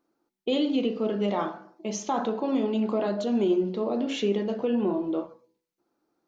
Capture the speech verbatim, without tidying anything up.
Egli ricorderà: è stato come un incoraggiamento ad uscire da quel mondo.